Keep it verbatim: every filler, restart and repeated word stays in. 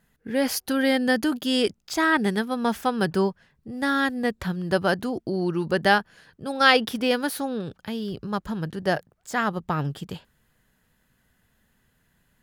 Restaurant ꯑꯗꯨꯒꯤ ꯆꯥꯅꯅꯕ ꯃꯐꯝ ꯑꯗꯨ ꯅꯥꯟꯅ ꯊꯝꯗꯕ ꯑꯗꯨ ꯎꯔꯨꯕꯗ ꯅꯨꯡꯉꯥꯏꯈꯤꯗꯦ ꯑꯃꯁꯨꯡ ꯑꯩ ꯃꯐꯝ ꯑꯗꯨꯗ ꯆꯥꯕ ꯄꯥꯝꯈꯤꯗꯦ꯫